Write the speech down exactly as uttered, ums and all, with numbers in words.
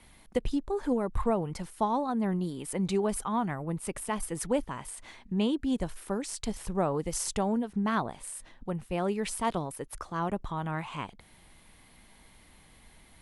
The people who are prone to fall on their knees and do us honor when success is with us may be the first to throw the stone of malice when failure settles its cloud upon our head.